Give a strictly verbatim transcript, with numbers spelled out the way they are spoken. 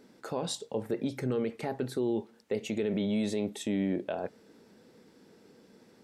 cost of the economic capital that you're going to be using to uh,